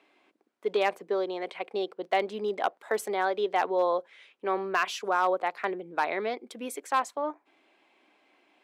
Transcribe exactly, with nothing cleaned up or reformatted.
the dance ability and the technique, but then do you need a personality that will, you know, mesh well with that kind of environment to be successful?